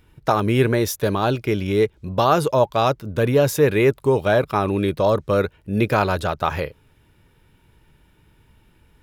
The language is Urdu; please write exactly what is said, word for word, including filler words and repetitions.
تعمیر میں استعمال کے لیے بعض اوقات دریا سے ریت کو غیر قانونی طور پر نکالا جاتا ہے۔